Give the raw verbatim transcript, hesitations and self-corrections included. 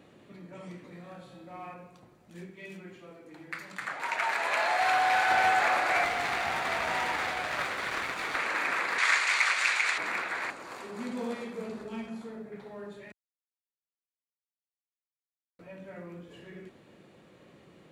Putting company between us and God. Newt Gingrich, let it be here. If you believe that the Ninth Circuit Court's anti-religious freedom